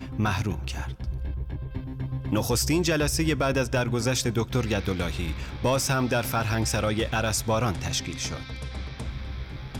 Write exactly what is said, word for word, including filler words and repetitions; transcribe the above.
محروم کرد. نخستین جلسه بعد از درگذشت دکتر یداللهی باز هم در فرهنگسرای ارسباران تشکیل شد.